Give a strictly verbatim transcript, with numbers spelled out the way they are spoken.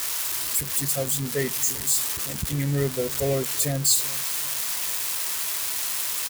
fifty thousand date trees and innumerable colored tents.